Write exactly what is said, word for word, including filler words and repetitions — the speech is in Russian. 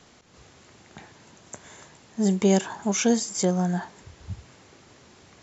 сбер уже сделано